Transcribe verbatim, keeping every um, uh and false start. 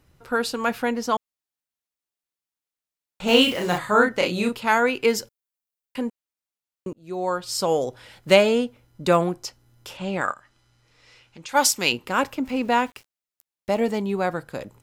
person, my friend, is all hate, and the hurt that you carry is your soul. They don't care. And trust me, God can pay back better than you ever could.